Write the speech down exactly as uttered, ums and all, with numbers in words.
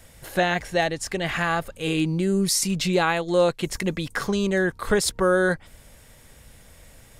fact that it's going to have a new C G I look. It's going to be cleaner, crisper.